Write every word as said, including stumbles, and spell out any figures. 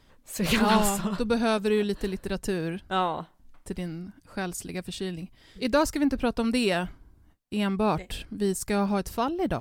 Så ja, alltså. Då behöver du ju lite litteratur ja. till din själsliga förkylning. Idag ska vi inte prata om det enbart. Vi ska ha ett fall idag.